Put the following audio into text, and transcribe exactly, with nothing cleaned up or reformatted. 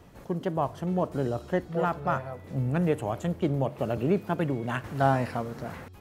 คุณจะบอกฉันหมดเลยเหรอเคล็ดลับอ่ะงั้นเดี๋ยวขอฉันกินหมดก่อนแล้วเดี๋ยวรีบเข้าไปดูนะได้ครับอาจารย์